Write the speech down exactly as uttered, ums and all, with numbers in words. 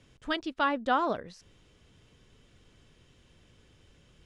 twenty-five dollars.